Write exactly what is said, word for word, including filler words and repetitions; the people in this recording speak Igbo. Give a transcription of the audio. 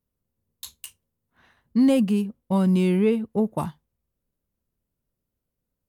Nne gị ọ na-ere ụkwa?